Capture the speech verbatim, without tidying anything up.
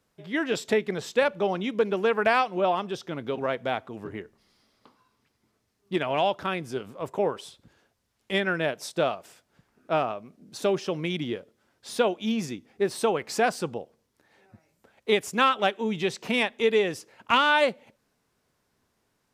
you're just taking a step going, you've been delivered out, and well, I'm just going to go right back over here. You know, and all kinds of, of course, internet stuff, um, social media. So easy. It's so accessible. It's not like, oh, you just can't. It is, I